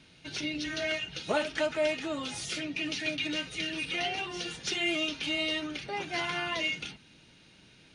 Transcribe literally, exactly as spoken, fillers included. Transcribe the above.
Vodka bagels, drinking, drinking, a two girls, drinking, bye-bye.